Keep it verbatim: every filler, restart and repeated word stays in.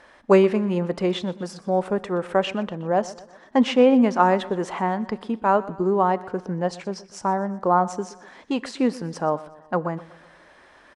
waving the invitation of Missus Morford to refreshment and rest, and shading his eyes with his hand to keep out the blue-eyed Clytemnestra's siren glances, he excused himself and went